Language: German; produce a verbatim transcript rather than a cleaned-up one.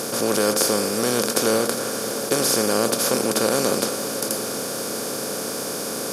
wurde er zum Minute Clerk im Senat von Utah ernannt.